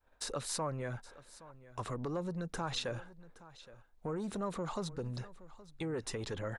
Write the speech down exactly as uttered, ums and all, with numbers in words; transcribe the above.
of Sonia, of her beloved Natasha, or even of her husband, irritated her.